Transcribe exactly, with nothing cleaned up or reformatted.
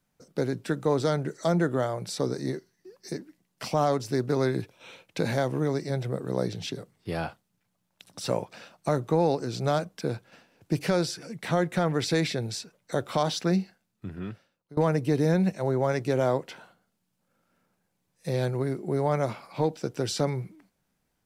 but it goes under, underground so that you it clouds the ability to have a really intimate relationship. Yeah. So our goal is not to, because hard conversations are costly, mm-hmm. we want to get in and we want to get out. And we, we want to hope that there's some